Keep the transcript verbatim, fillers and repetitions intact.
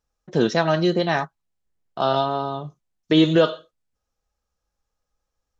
thử xem nó như thế nào. Ờ, tìm được